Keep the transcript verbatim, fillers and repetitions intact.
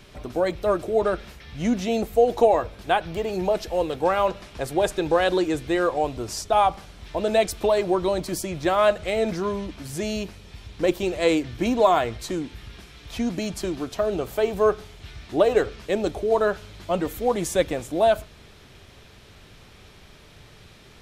At the break third quarter, Eugene Folkhorn not getting much on the ground as Weston Bradley is there on the stop. On the next play, we're going to see John Andrew Z making a beeline to Q B to return the favor. Later in the quarter, under forty seconds left,